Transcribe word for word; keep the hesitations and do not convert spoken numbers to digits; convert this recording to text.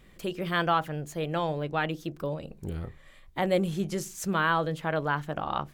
take your hand off and say no. Like, why do you keep going? Yeah. And then he just smiled and tried to laugh it off.